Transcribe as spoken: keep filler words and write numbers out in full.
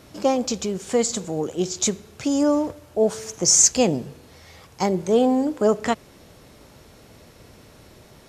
What we're going to do first of all is to peel off the skin, and then we'll cut